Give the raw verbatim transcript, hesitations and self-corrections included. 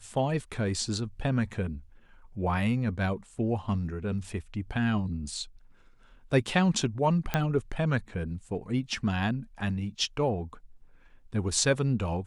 five cases of pemmican, weighing about four hundred fifty pounds. They counted one pound of pemmican for each man and each dog. There were seven dogs